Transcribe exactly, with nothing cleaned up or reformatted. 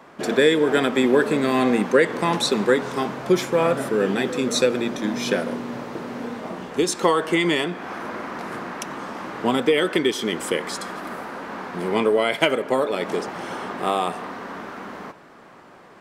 Today we're going to be working on the brake pumps and brake pump push rod for a nineteen seventy-two Shadow. This car came in, wanted the air conditioning fixed. You wonder why I have it apart like this. Uh,